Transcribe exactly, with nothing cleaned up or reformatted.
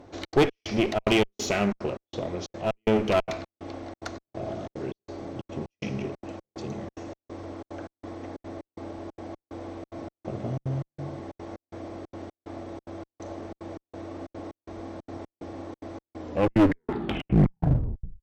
switch the audio sound clip. So on this audio dot, uh, you can change it. It's in here. Audio.